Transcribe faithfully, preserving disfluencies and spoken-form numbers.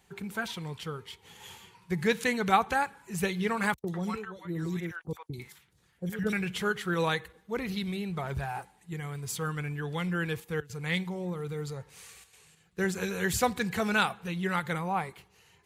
confessional church. The good thing about that is that you don't have to wonder what your leaders believe. Have you been in a church where you're like, what did he mean by that, you know, in the sermon? And you're wondering if there's an angle or there's a there's a, there's something coming up that you're not going to like.